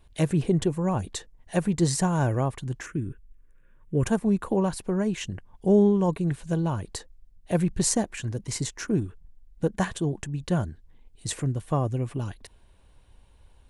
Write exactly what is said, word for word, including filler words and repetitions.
every hint of right, every desire after the true, whatever we call aspiration, all longing for the light, every perception that this is true, that that ought to be done, is from the Father of light.